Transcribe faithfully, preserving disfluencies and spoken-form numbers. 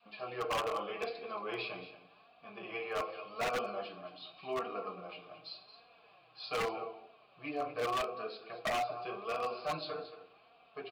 and tell you about our latest innovation in the area of level measurements, fluid level measurements. So we have developed this capacitive level sensor, which